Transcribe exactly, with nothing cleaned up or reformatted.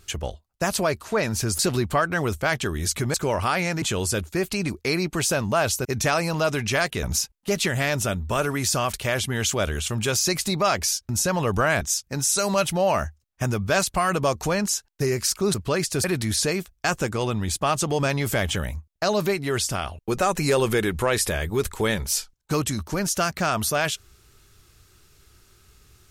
That's why Quince has exclusively partnered with factories committed to score high-end essentials at fifty to eighty percent less than Italian leather jackets. Get your hands on buttery soft cashmere sweaters from just sixty bucks and similar brands, and so much more. And the best part about Quince, they exclusive place to do safe, ethical, and responsible manufacturing. Elevate your style without the elevated price tag with Quince. Go to quince dot com slash